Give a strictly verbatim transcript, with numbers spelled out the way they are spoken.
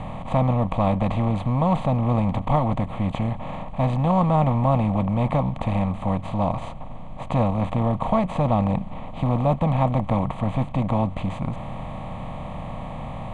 Simon replied that he was most unwilling to part with the creature, as no amount of money would make up to him for its loss. Still, if they were quite set on it, he would let them have the goat for fifty gold pieces.